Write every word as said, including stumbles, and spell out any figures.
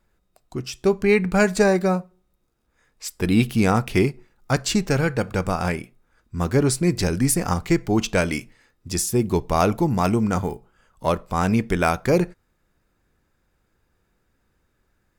कुछ तो पेट भर जाएगा। स्त्री की आंखें अच्छी तरह डबडबा आई, मगर उसने जल्दी से आंखें पोंछ डाली जिससे गोपाल को मालूम न हो, और पानी पिलाकर